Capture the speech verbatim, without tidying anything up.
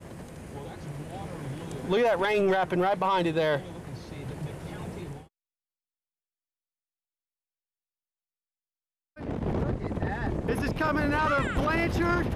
Look at that rain wrapping right behind you there. Look at that. This is coming out of Blanchard.